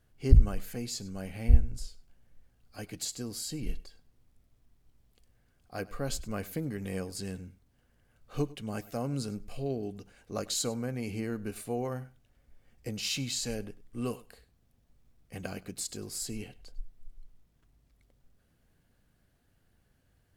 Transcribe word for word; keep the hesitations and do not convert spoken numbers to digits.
hid my face in my hands, I could still see it. I pressed my fingernails in, hooked my thumbs and pulled like so many here before, and she said, "Look," and I could still see it.